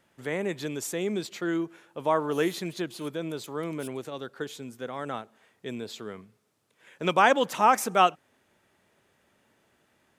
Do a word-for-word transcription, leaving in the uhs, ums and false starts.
advantage. And the same is true of our relationships within this room and with other Christians that are not in this room. And the Bible talks about